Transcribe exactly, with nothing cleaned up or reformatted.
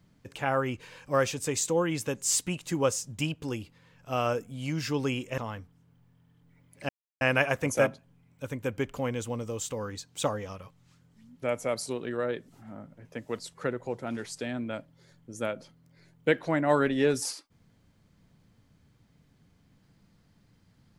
that carry, or I should say stories that speak to us deeply, uh, usually at time. And, and I, I think That's that I think that Bitcoin is one of those stories. Sorry, Otto. That's absolutely right. Uh, I think what's critical to understand that is that Bitcoin already is